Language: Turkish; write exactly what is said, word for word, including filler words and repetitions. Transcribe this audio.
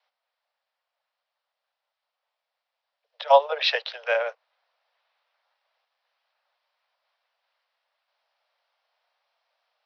Canlı bir şekilde, evet.